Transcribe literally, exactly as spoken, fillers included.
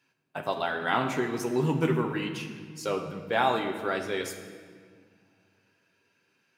I thought Larry Roundtree was a little bit of a reach, so the value for Isaiah